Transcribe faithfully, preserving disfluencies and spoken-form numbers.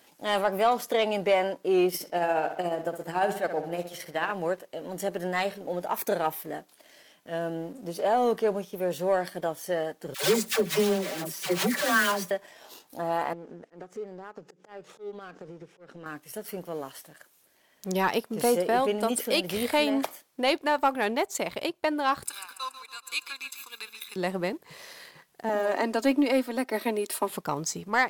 Uh, waar ik wel streng in ben, is uh, uh, dat het huiswerk ook netjes gedaan wordt. Want ze hebben de neiging om het af te raffelen. Um, dus elke keer moet je weer zorgen dat ze het rustig doen en dat ze het niet gaan haasten. Uh, en, en dat ze inderdaad ook de tijd volmaken die ervoor gemaakt is. Dat vind ik wel lastig. Ja, ik dus, weet uh, wel ik dat ik geen... Gelegd. Nee, dat wou ik nou net zeggen. Ik ben erachter gekomen dat ik er niet voor in de wieg gelegd ben. Uh, en dat ik nu even lekker geniet van vakantie. Maar